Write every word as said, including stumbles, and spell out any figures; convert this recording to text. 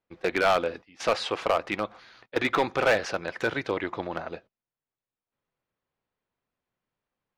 integrale di Sassofratino è ricompresa nel territorio comunale.